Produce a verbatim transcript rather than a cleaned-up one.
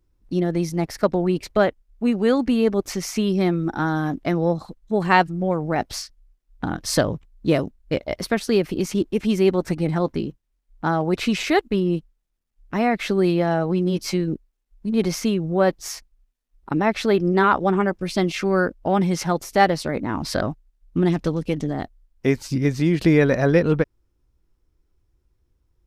you know, these next couple weeks, but we will be able to see him, uh, and we'll we'll have more reps. Uh, so yeah, especially if is he if he's able to get healthy, uh, which he should be. I actually uh, we need to we need to see what's. I'm actually not one hundred percent sure on his health status right now, so I'm gonna have to look into that. It's it's usually a, a little bit.